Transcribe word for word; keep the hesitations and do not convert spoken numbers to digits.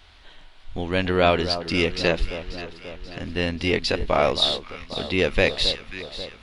will render out as D X F, and then D X F files or D F X